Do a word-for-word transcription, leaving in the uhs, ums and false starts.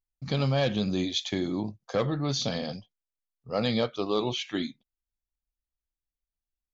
You can imagine these two, covered with sand, running up the little street.